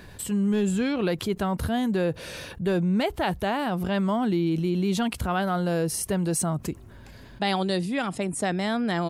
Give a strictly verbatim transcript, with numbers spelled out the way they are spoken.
C'est une mesure là, qui est en train de, de mettre à terre vraiment les, les, les gens qui travaillent dans le système de santé. Ben, on a vu en fin de semaine